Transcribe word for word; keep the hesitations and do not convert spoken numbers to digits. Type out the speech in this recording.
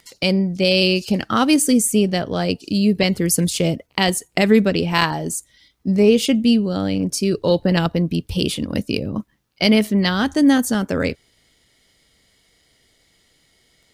and they can obviously see that like you've been through some shit, as everybody has, they should be willing to open up and be patient with you. And if not, then that's not the right